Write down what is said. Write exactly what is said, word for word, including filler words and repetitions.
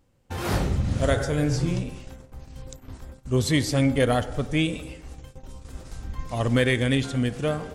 Her Excellency, रूसी संघ के राष्ट्रपति और मेरे घनिष्ठ मित्र